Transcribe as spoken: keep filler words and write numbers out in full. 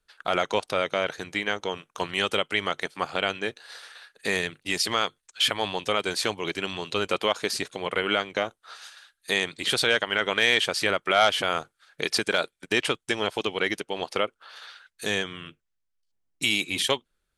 a la costa de acá de Argentina con, con mi otra prima que es más grande. Eh, y encima llama un montón la atención porque tiene un montón de tatuajes y es como re blanca. Eh, y yo salía a caminar con ella, hacía la playa, etcétera. De hecho, tengo una foto por ahí que te puedo mostrar. Em, y, y yo